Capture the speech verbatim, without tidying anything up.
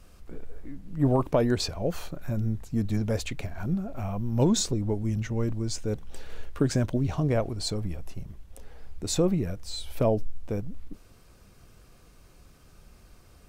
you work by yourself and you do the best you can. Uh, mostly what we enjoyed was that, for example, we hung out with the Soviet team. The Soviets felt that